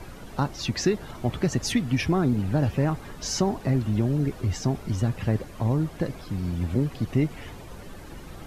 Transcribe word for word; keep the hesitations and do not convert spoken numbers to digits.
à succès. En tout cas, cette suite du chemin, il va la faire sans Elle de Jong et sans Isaac Red Holt qui vont quitter